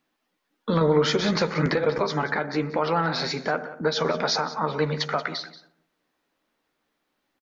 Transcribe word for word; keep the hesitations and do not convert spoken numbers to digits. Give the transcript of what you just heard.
L'evolució sense fronteres dels mercats imposa la necessitat de sobrepassar els límits propis.